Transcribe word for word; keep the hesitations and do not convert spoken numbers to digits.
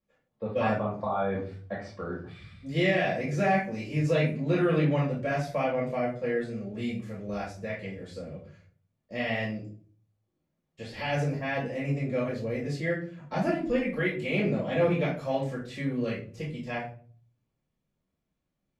The But five on five expert. Yeah, exactly. He's, like, literally one of the best five on five players in the league for the last decade or so, and just hasn't had anything go his way this year. I thought he played a great game, though. I know he got called for two, like, ticky-tack